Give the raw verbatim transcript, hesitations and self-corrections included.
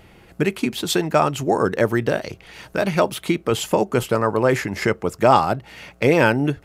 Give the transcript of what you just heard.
But it keeps us in God's Word every day. That helps keep us focused on our relationship with God and